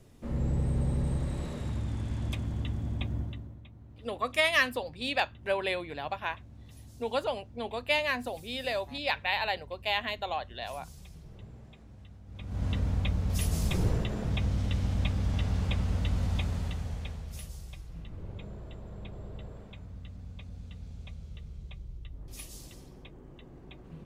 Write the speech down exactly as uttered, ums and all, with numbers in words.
หนูก็แก้งานส่งพี่แบบเร็วๆอยู่แล้วปะคะหนูก็ส่งหนูก็แก้งานส่งพี่เร็วพี่อยากได้อะไรหนูก็แก้ให้ตลอดอยู่แล้วอะ